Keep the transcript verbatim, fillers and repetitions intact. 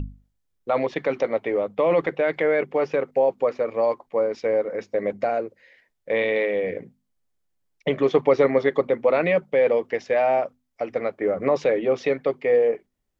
La música alternativa, todo lo que tenga que ver, puede ser pop, puede ser rock, puede ser este metal, eh, incluso puede ser música contemporánea, pero que sea alternativa. No sé, yo siento que